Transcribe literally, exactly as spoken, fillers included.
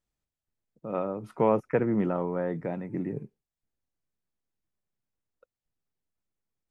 अ, उसको ऑस्कर भी मिला हुआ है एक गाने के लिए।